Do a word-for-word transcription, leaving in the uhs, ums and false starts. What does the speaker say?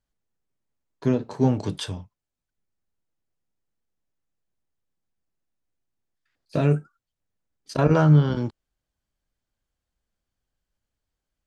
그래, 그건 그쵸. 살, 살라는